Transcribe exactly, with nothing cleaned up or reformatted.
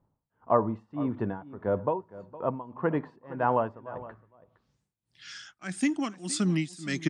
are received in Africa, both among critics and allies alike? I think one also needs to make a